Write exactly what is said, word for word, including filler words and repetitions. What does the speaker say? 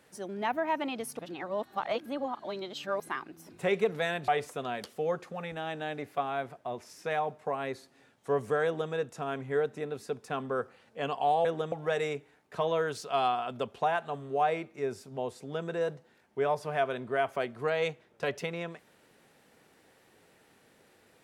So you'll never have any distortion here. Take advantage of price tonight. four twenty-nine ninety-five, a sale price for a very limited time here at the end of September. And all limited ready colors. Uh, the platinum white is most limited. We also have it in graphite gray, titanium,